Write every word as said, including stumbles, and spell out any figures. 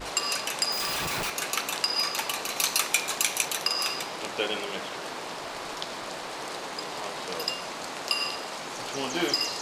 Put that in the mixer. So, what you want to do